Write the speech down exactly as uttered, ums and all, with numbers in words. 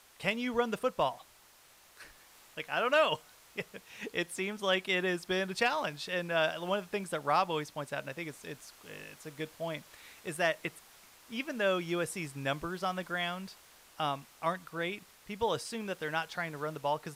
can you run the football? Like, I don't know. It seems like it has been a challenge. And uh, one of the things that Rob always points out, and I think it's it's it's a good point, is that it's even though U S C's numbers on the ground um, aren't great, people assume that they're not trying to run the ball because